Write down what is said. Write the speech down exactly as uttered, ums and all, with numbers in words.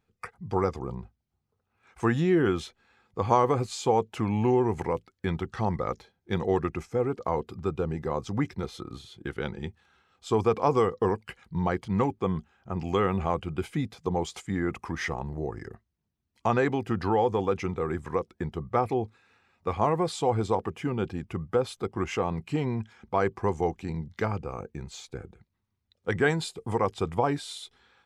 brethren. For years, the Harva had sought to lure Vrat into combat in order to ferret out the demigod's weaknesses, if any, so that other Urk might note them and learn how to defeat the most feared Krushan warrior. Unable to draw the legendary Vrat into battle, the Harva saw his opportunity to best the Krushan king by provoking Gada instead. Against Vrat's advice,